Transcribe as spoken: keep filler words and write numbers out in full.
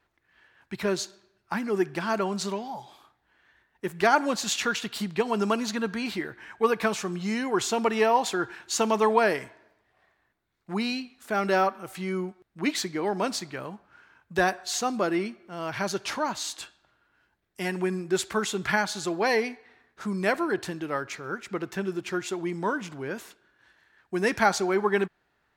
Because I know that God owns it all. If God wants this church to keep going, the money's going to be here, whether it comes from you or somebody else or some other way. We found out a few weeks ago or months ago that somebody uh, has a trust. And when this person passes away, who never attended our church, but attended the church that we merged with, when they pass away, we're going to